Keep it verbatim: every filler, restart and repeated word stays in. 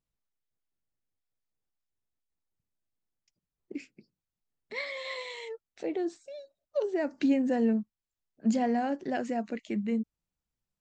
Pero sí, o sea, piénsalo. Ya la, la- o sea, porque de-